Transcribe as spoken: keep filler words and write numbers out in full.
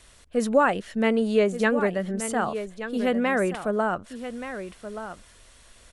His wife, many years younger than himself, he had married for love.